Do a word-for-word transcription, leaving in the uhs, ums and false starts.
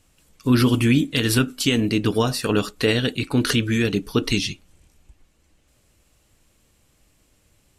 Aujourd'hui, elles obtiennent des droits sur leurs terres et contribuent à les protéger.